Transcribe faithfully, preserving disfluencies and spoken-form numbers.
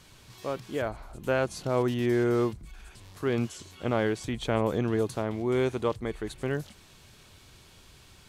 But yeah, that's how you print an I R C channel in real time with a dot matrix printer.